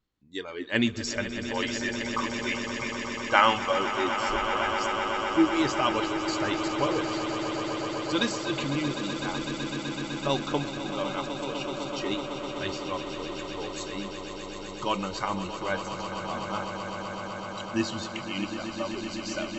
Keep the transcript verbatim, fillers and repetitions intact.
you know, any dissenting voices could be downvoted, suppressed. We re-established the status quo. So this is a community that felt comfortable going after Flushhouse G, based on Twitch, God knows how many threads. This was a community that felt really accepted.